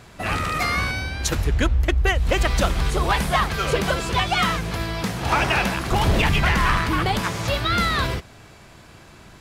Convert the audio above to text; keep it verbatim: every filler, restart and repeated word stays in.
초특급 택배 대작전. 좋았어! 출동 시간이야! 받아라! 공격이다! 맥시멈!